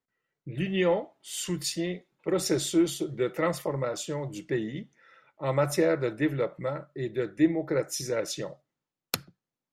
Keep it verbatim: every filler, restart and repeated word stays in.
L'Union soutient processus de transformation du pays en matière de développement et de démocratisation.